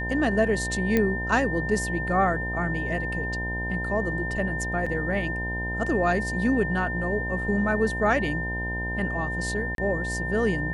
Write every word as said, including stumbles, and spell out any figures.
In my letters to you, I will disregard Army etiquette and call the lieutenants by their rank. Otherwise, you would not know of whom I was writing, an officer or civilian.